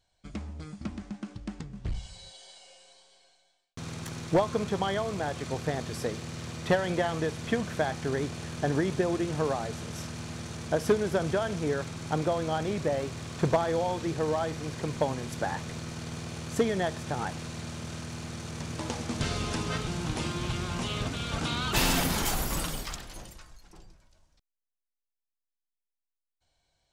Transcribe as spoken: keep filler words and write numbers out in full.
Welcome to my own magical fantasy, tearing down this puke factory and rebuilding Horizons. As soon as I'm done here, I'm going on eBay to buy all the Horizons components back. See you next time.